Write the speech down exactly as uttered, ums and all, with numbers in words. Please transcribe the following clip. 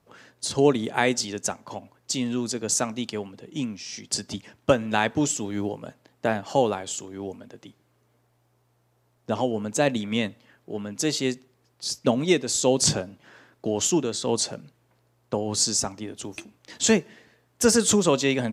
脱离埃及的掌控，进入这个上帝给我们的应许之地，本来不属于我们，但后来属于我们的地。然后我们在里面，我们这些农业的收成、果树的收成，都是上帝的祝福。所以这是出手节一个很